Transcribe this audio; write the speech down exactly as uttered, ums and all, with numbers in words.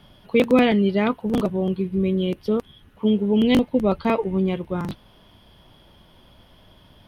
Dukwiye guharanira kubungabunga ibimenyetso, kunga ubumwe no kubaka ubunyarwanda.